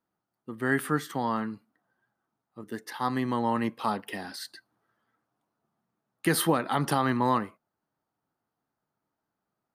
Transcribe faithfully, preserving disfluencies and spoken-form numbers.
the very first one of the Tommy Maloney podcast. Guess what? I'm Tommy Maloney.